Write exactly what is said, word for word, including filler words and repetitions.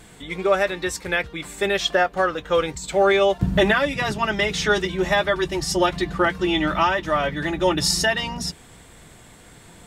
You can go ahead and disconnect. We finished that part of the coding tutorial. And now you guys want to make sure that you have everything selected correctly in your iDrive. You're going to go into Settings,